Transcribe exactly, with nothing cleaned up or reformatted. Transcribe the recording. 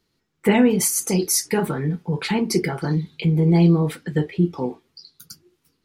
Various states govern or claim to govern in the name of "the people".